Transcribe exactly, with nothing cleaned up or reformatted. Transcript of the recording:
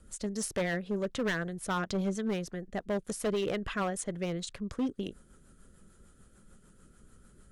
Lost in despair, he looked around and saw, to his amazement, that both the city and palace had vanished completely.